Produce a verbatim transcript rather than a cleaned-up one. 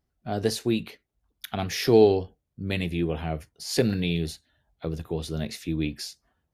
uh, this week, and I'm sure many of you will have similar news over the course of the next few weeks